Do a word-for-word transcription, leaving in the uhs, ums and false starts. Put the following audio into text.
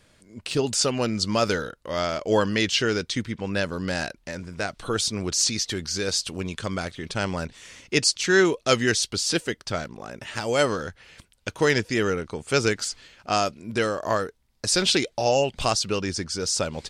killed someone's mother uh, or made sure that two people never met and that that person would cease to exist when you come back to your timeline. It's true of your specific timeline. However, according to theoretical physics, uh, there are essentially all possibilities exist simultaneously.